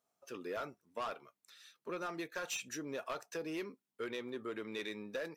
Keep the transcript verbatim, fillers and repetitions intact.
hatırlayan var mı? Buradan birkaç cümle aktarayım. Önemli bölümlerinden